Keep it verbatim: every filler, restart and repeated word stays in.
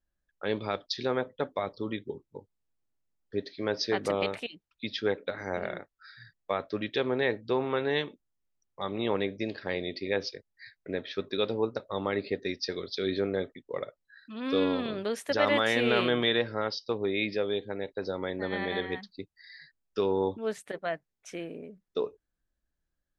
আমি ভাবছিলাম একটা পাতুরি করব, ভেটকি মাছের আচ্ছা, বা ভেটকি। কিছু একটা, হ্যাঁ। হুম। পাতুরিটা মানে একদম মানে আমি অনেকদিন খাইনি, ঠিক আছে। মানে সত্যি কথা বলতে আমারই খেতে ইচ্ছে করছে, ওই জন্য আর কি করা। তো হুম, বুঝতে পেরেছি। জামাইয়ের নামে মেরে হাঁস তো হয়েই যাবে, এখানে একটা জামাইয়ের নামে মেরে হ্যাঁ, ভেটকি। তো বুঝতে পারছি। তো